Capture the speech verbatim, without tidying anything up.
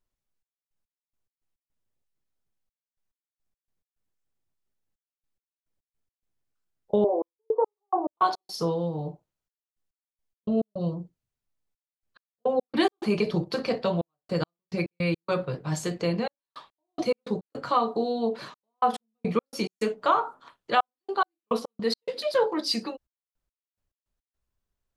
어. 맞았어. 어. 어 그래서 되게 독특했던 것 같아. 나도 되게 이걸 봐 봤을 때는 어 되게 독특하고 '아 정말 이럴 수 있을까?'라는 생각이 들었었는데 실질적으로 지금